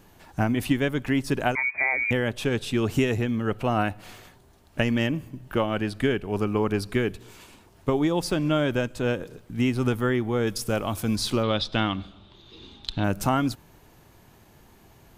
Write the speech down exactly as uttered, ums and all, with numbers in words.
Um, if you've ever greeted Alex here at church, you'll hear him reply, "Amen, God is good," or "the Lord is good." But we also know that uh, these are the very words that often slow us down. Uh, times